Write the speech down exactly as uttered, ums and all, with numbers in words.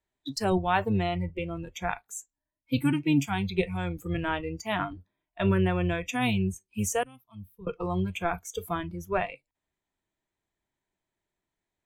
to tell why the man had been on the tracks. He could have been trying to get home from a night in town, and when there were no trains, he set off on foot along the tracks to find his way.